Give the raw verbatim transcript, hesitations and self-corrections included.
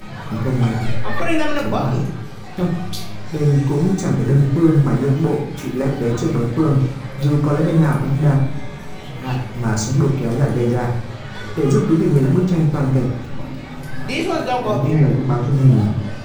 Apa yang namanya bang? Nên cũng chẳng phải đơn phương mà lương bộ chỉ lệnh đến cho đối phương, dù có lẽ bên nào cũng đang mà xung đột kéo lại gây ra. Để giúp quý vị nhìn bức tranh toàn cảnh, đây là thông báo cho mình